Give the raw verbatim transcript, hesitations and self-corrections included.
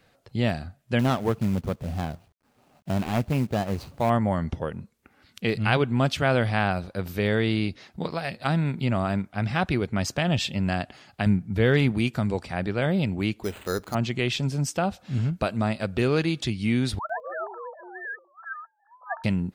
Yeah, they're not working with what they have. And I think that is far more important. It, mm-hmm. I would much rather have a very well. I, I'm, you know, I'm I'm happy with my Spanish in that I'm very weak on vocabulary and weak with verb conjugations and stuff. Mm-hmm. But my ability to use and